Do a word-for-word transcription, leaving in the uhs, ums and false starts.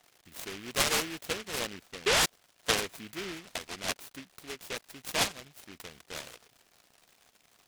You say you don't owe your table anything. So if you do, I do not speak to accept your challenge. We thank God.